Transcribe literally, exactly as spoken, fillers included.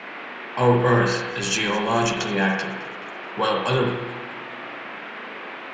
Our Earth is geologically active, while other